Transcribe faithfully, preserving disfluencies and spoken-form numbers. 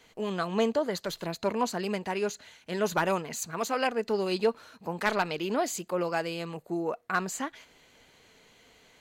un aumento de estos trastornos alimentarios en los varones. Vamos a hablar de todo ello con Carla Merino, es psicóloga de M Q AMSA.